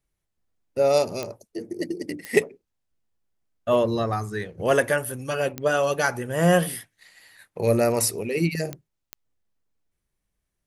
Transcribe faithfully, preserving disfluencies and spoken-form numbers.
اه اه. اه والله العظيم، ولا كان في دماغك بقى وجع دماغ ولا مسؤولية؟